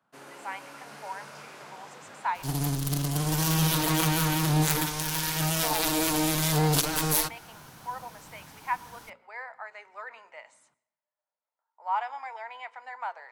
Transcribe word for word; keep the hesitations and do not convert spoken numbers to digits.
designed to conform to the rules of society. So they're making horrible mistakes. We have to look at where are they learning this. A lot of them are learning it from their mothers.